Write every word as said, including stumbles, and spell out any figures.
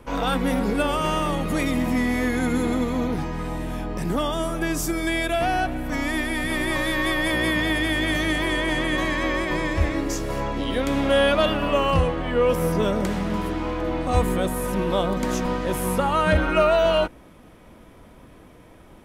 I'm in love with you and all this little things. You never love yourself half as much as I love.